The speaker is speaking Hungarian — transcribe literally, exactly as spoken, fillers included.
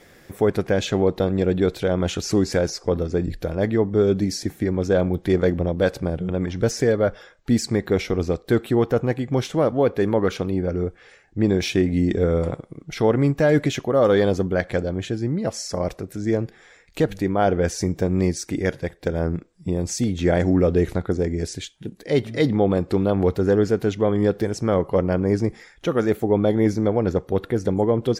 folytatása volt annyira gyötrelmes, a Suicide Squad az egyik talán legjobb dé cé film az elmúlt években, a Batmanről nem is beszélve, Peacemaker sorozat tök jó, tehát nekik most volt egy magasan ívelő minőségi uh, sormintájuk, és akkor arra jön ez a Black Adam, és ez így mi a szar? Tehát ez ilyen Captain Marvel szinten néz ki érdektelen, ilyen cé gé i hulladéknak az egész, és egy, egy momentum nem volt az előzetesben, ami miatt én ezt meg akarnám nézni, csak azért fogom megnézni, mert van ez a podcast, de magamtól